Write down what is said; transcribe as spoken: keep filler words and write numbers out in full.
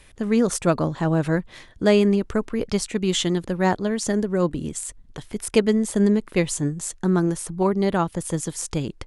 The real struggle, however, lay in the appropriate distribution of the Rattlers and the Robys, the Fitzgibbons and the Macphersons, among the subordinate offices of state.